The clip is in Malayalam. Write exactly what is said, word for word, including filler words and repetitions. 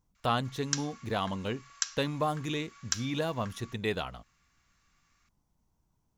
താങ്‌ചെൻമു ഗ്രാമങ്ങൾ തെംബാംഗിലെ ഗീല വംശത്തിന്റേതാണ്.